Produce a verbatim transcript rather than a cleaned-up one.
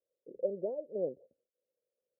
indictment